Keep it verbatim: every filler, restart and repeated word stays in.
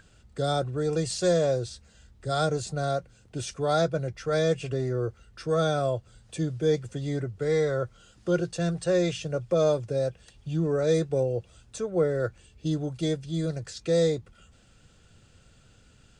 God really says. God is not describing a tragedy or trial too big for you to bear, but a temptation above that you are able to, where he will give you an escape.